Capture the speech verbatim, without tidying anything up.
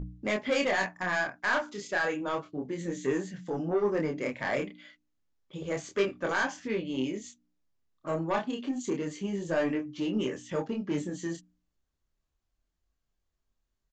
Now, Peter, uh, after starting multiple businesses for more than a decade, he has spent the last few years on what he considers his zone of genius, helping businesses